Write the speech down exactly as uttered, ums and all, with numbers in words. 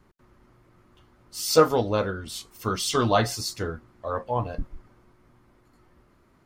Several letters for Sir Leicester are upon it.